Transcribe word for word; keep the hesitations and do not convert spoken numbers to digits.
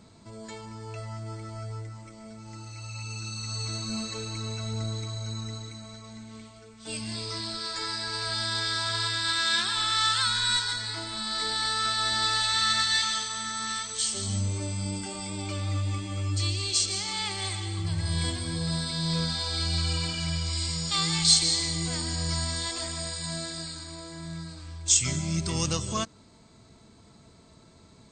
许多的花。